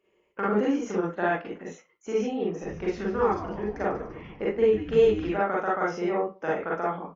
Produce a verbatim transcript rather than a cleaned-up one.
aga tõsisemalt rääkides, siis inimesed, kes on naabrid, ütlevad, et neid keegi väga tagasi ei oota ega taha.